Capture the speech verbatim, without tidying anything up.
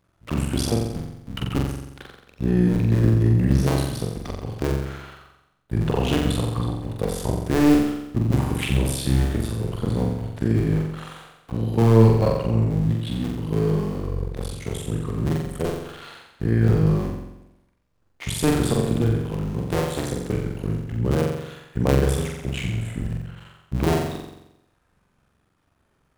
tout ce que ça, toutes les, les, les nuisances que ça peut t'apporter, les dangers que ça représente pour ta santé, le gouffre financier que ça représente pour, tes, pour euh, bah, ton équilibre, euh, ta situation économique en fait. Et euh, tu sais que ça va te donner des problèmes dentaires, tu sais que ça va te donner des problèmes pulmonaires, et malgré ça tu continues de fumer. Donc,